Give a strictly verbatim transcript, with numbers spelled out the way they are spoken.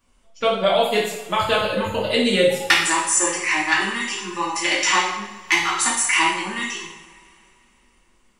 Stopp, hör auf jetzt. Mach, da, mach doch Ende jetzt. Ein Satz sollte keine unnötigen Worte enthalten. Ein Absatz keine unnötigen